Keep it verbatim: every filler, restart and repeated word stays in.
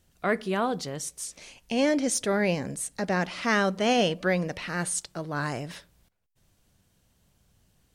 archaeologists, and historians about how they bring the past alive.